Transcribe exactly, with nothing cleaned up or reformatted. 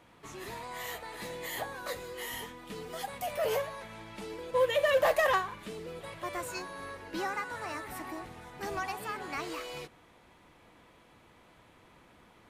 待ってくれ、お願いだから。私ビオラとの約束守れそうにないや。